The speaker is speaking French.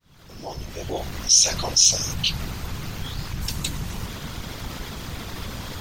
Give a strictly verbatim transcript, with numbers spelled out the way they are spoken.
Moment numéro cinquante-cinq.